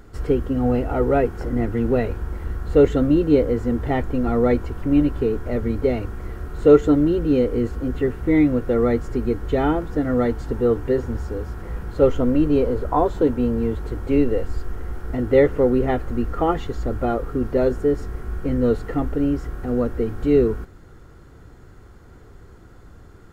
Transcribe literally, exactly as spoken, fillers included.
It's taking away our rights in every way. Social media is impacting our right to communicate every day. Social media is interfering with our rights to get jobs and our rights to build businesses. Social media is also being used to do this, and therefore we have to be cautious about who does this in those companies and what they do.